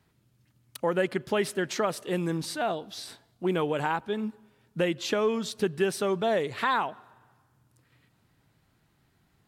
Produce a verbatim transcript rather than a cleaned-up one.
Or they could place their trust in themselves. We know what happened. They chose to disobey. How?